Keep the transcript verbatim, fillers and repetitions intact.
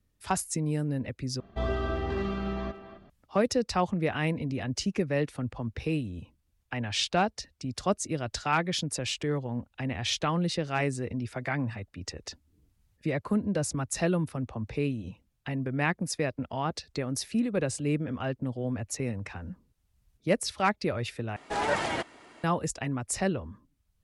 faszinierenden Episode. Heute tauchen wir ein in die antike Welt von Pompeji, einer Stadt, die trotz ihrer tragischen Zerstörung eine erstaunliche Reise in die Vergangenheit bietet. Wir erkunden das Marcellum von Pompeji, einen bemerkenswerten Ort, der uns viel über das Leben im alten Rom erzählen kann. Jetzt fragt ihr euch vielleicht, genau ist ein Marcellum?